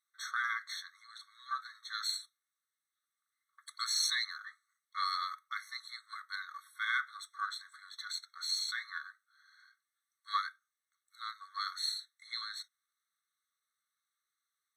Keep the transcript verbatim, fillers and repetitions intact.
tracks, and he was more than just a singer. Uh, I think he would have been a fabulous person if he was just a singer, but nonetheless, he was